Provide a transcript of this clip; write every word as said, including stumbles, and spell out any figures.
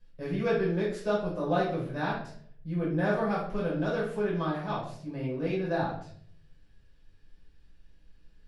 If you had been mixed up with the like of that, you would never have put another foot in my house. You may lay to that.